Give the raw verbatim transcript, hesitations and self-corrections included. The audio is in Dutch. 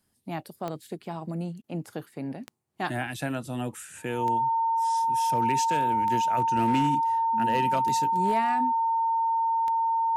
ja, toch wel dat stukje harmonie in terugvinden. Ja. Ja, en zijn dat dan ook veel solisten, dus autonomie aan de ene kant is het... Ja...